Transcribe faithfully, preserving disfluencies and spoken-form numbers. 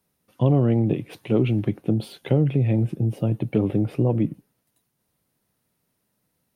Honoring the explosion victims currently hangs inside the building's lobby.